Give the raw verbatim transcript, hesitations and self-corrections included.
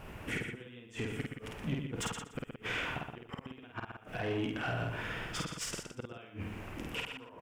if you're really into your photography, uh, you're probably going to have a uh, sort of standalone camera